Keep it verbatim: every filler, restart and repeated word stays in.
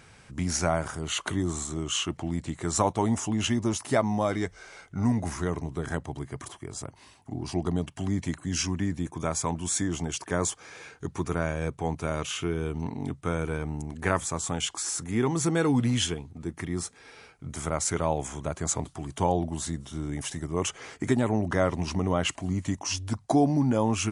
bizarras crises políticas autoinfligidas de que há memória num governo da República Portuguesa. O julgamento político e jurídico da ação do C I S, neste caso, poderá apontar para graves ações que se seguiram, mas a mera origem da crise deverá ser alvo da atenção de politólogos e de investigadores e ganhar um lugar nos manuais políticos de como não gerir